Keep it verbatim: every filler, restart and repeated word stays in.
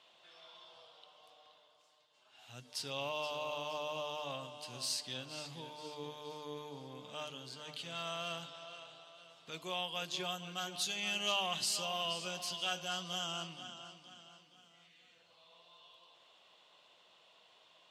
حتى تسکنه ارزکه. بگو آقا جان من تو این راه ثابت قدمم،